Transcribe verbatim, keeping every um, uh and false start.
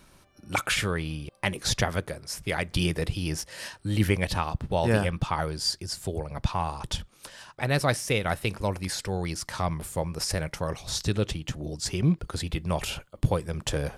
luxury and extravagance, the idea that he is living it up while yeah. the empire is, is falling apart. And as I said, I think a lot of these stories come from the senatorial hostility towards him, because he did not appoint them to